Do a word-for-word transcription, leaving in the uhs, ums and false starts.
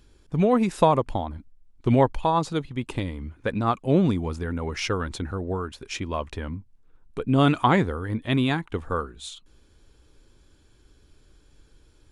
The more he thought upon it, the more positive he became that not only was there no assurance in her words that she loved him, but none either in any act of hers.